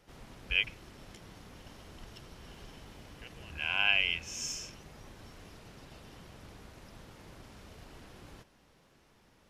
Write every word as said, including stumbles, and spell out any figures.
Big. Good one. Nice.